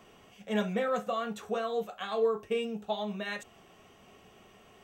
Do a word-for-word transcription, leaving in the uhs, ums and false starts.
in a marathon twelve hour ping pong match.